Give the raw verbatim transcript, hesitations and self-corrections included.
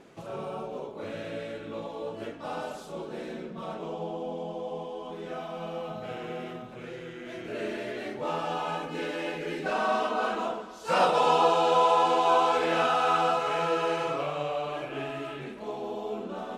Todo quello del passo del Maloia, mentre, mentre le guardie gridavano Savoia, per la ricolla